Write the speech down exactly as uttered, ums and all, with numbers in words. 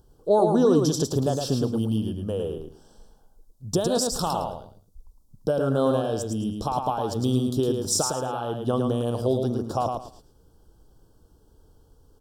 or really just a connection that we needed made. Dennis Collin, better known as the Popeyes mean kid, the side-eyed young man holding the cup.